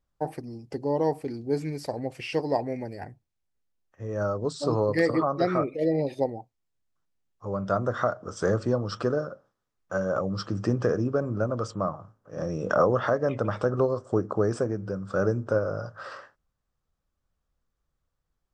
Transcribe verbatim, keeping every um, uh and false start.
في التجارة وفي البيزنس عموما، في الشغل عموما يعني. هي بص، هو منتجية بصراحة عندك جدا حق. وقاعدة منظمة. هو انت عندك حق، بس هي فيها مشكلة، آه، او مشكلتين تقريبا اللي انا بسمعهم. يعني اول حاجة انت محتاج لغة كوي كويسة جدا، فهل انت